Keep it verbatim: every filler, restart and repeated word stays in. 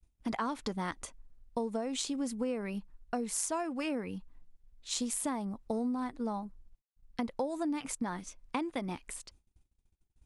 And after that, although she was weary, oh so weary, she sang all night long, and all the next night and the next.